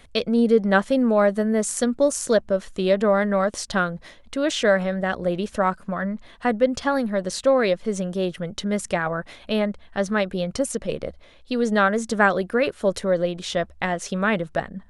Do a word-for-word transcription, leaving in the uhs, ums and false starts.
It needed nothing more than this simple slip of Theodora North's tongue to assure him that Lady Throckmorton had been telling her the story of his engagement to Miss Gower, and, as might be anticipated, he was not as devoutly grateful to her ladyship as he might have been.